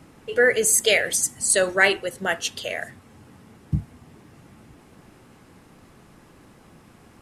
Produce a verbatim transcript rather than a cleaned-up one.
Paper is scarce, so write with much care.